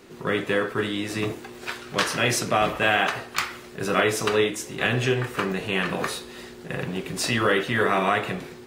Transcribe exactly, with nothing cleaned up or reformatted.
right there, pretty easy. What's nice about that is it isolates the engine from the handles. And you can see right here how I can